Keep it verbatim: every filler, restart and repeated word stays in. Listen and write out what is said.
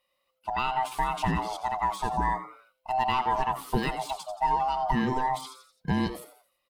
The man who finds you is going to go somewhere in the neighborhood of five to six million dollars.